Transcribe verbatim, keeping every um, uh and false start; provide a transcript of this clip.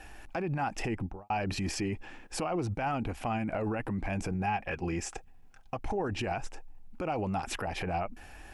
I did not take bribes, you see, so I was bound to find a recompense in that at least. A poor jest, but I will not scratch it out.